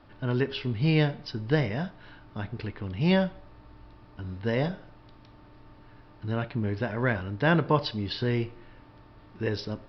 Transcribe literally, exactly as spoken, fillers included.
an ellipse from here to there, I can click on here and there, and then I can move that around. And down the bottom you see there's a